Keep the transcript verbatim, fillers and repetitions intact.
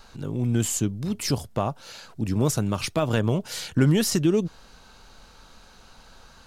ou ne se bouture pas, ou du moins ça ne marche pas vraiment. Le mieux c'est de le